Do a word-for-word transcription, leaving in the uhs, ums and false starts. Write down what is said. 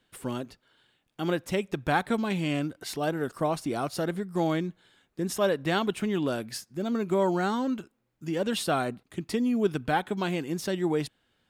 front. I'm going to take the back of my hand, slide it across the outside of your groin, then slide it down between your legs. Then I'm going to go around the other side, continue with the back of my hand inside your waist,